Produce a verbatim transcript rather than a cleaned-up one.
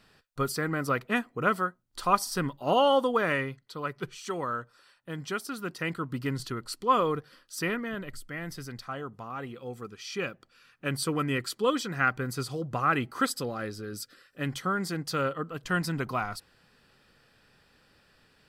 But Sandman's like, eh, whatever. Tosses him all the way to like the shore. And just as the tanker begins to explode, Sandman expands his entire body over the ship. And so when the explosion happens, his whole body crystallizes and turns into or uh, turns into glass.